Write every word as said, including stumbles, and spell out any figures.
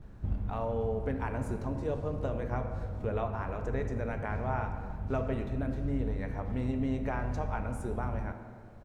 เอาเป็นอ่านหนังสือท่องเที่ยวเพิ่มเติมไหมครับเผื่อเราอ่านเราจะได้จินตนาการว่าเราไปอยู่ที่นั่นที่นี่อะไรอย่างเงี้ยครับมีมีการชอบอ่านหนังสือบ้างไหมครับ